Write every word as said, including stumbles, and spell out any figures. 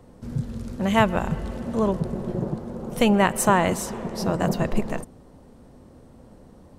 And I have a, a little thing that size, so that's why I picked that.